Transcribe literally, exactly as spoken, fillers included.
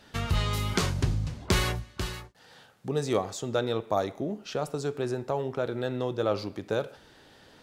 Bună ziua, sunt Daniel Paicu și astăzi voi prezenta un clarinet nou de la Jupiter.